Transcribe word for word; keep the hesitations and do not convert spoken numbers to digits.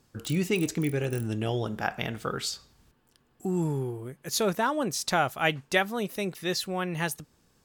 Do you think it's going to be better than the Nolan Batman verse? Ooh, so that one's tough. I definitely think this one has the